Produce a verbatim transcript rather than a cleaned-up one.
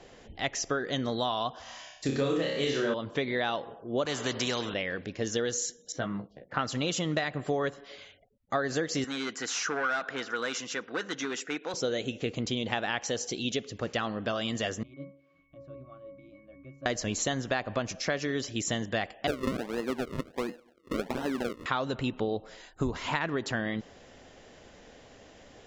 expert in the law to go to Israel and figure out what is the deal there, because there was some consternation back and forth. Artaxerxes needed to shore up his relationship with the Jewish people so that he could continue to have access to Egypt to put down rebellions as needed. And so he wanted to be in their good side. So he sends back a bunch of treasures. He sends back evidence of how the people who had returned